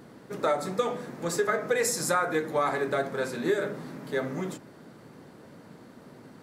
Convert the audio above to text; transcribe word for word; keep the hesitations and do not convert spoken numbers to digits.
Então, você vai precisar adequar a realidade brasileira, que é muito